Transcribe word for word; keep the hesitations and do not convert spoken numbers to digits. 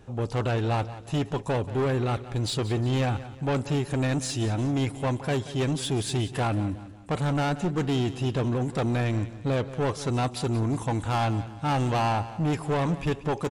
บทเท่าใดลัดที่ประกอบด้วยรัฐเพนซิลเวเนียบอนที่คะแนนเสียงมีความใกล้เคียงสูสีกันประธานาธิบดีที่ดำรงตำแหน่งและพวกสนับสนุนของทานอ้างว่ามีความผิดปก